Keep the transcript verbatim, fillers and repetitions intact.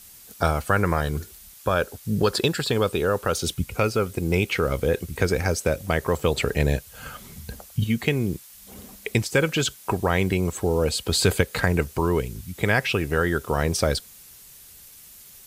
uh, friend of mine. But what's interesting about the AeroPress is because of the nature of it, because it has that microfilter in it, you can, instead of just grinding for a specific kind of brewing, you can actually vary your grind size